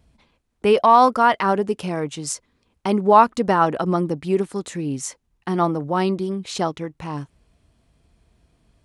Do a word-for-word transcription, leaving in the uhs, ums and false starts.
They all got out of the carriages and walked about among the beautiful trees and on the winding, sheltered path.